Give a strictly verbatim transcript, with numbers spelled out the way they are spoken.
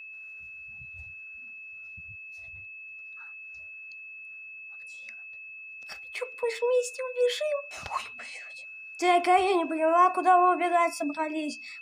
Че, пошли вместе убежим? Ой, блядь. Так, а я не поняла, куда вы убегать собрались.